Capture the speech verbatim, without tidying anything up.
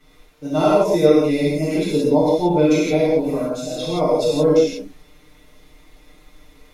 The novel field gained interest in multiple venture capital firms as well as Origin.